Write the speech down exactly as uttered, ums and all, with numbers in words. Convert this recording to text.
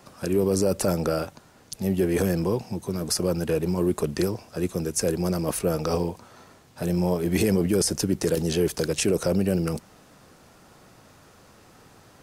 aribo bazatanga n'ibyo bihembo nkuko nagusobanurira, harimo record deal ariko ndetse harimo n'amafaranga, aho harimo ibihembo byose tubiteranyije bifite agaciro ka miliyoni mirongo